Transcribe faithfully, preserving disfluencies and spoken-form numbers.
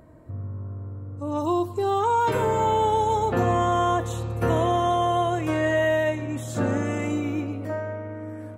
Ofiarować Twojej szyi